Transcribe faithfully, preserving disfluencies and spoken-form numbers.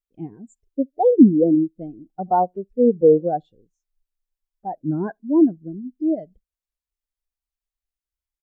asked if they knew anything about the three bulrushes, but not one of them did.